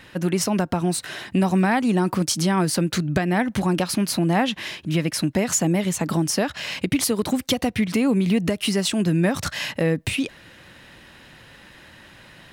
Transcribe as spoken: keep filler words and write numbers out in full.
Adolescent d'apparence normale, il a un quotidien euh, somme toute banal pour un garçon de son âge. Il vit avec son père, sa mère et sa grande sœur. Et puis il se retrouve catapulté au milieu d'accusations de meurtre, euh, puis